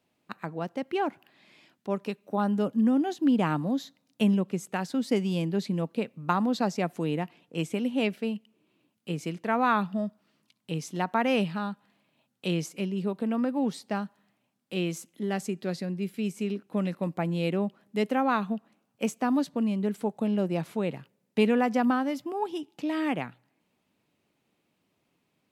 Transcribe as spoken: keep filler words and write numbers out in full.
agua tepior. Porque cuando no nos miramos en lo que está sucediendo, sino que vamos hacia afuera, es el jefe, es el trabajo, es la pareja, es el hijo que no me gusta, es la situación difícil con el compañero de trabajo, estamos poniendo el foco en lo de afuera. Pero la llamada es muy clara.